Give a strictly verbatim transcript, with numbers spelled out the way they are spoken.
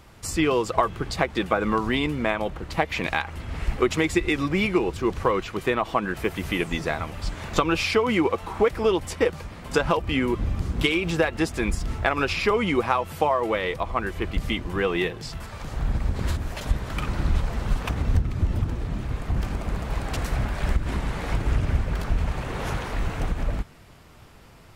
Seals are protected by the Marine Mammal Protection Act, which makes it illegal to approach within one hundred fifty feet of these animals. So I'm going to show you a quick little tip to help you gauge that distance, and I'm going to show you how far away one hundred fifty feet really is.